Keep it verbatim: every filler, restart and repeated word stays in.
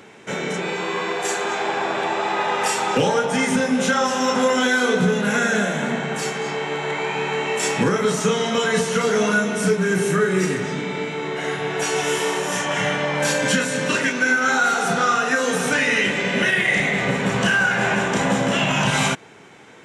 For a decent job or a helping hand, wherever somebody's struggling to be free, just look in their eyes, now you'll see me.